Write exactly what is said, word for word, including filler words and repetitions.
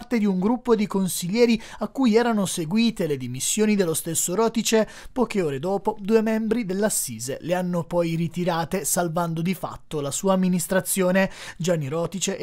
di un gruppo di consiglieri a cui erano seguite le dimissioni dello stesso Rotice, poche ore dopo due membri dell'Assise le hanno poi ritirate, salvando di fatto la sua amministrazione. Gianni Rotice